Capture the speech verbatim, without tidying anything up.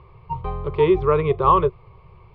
Okay, he's writing it down. It's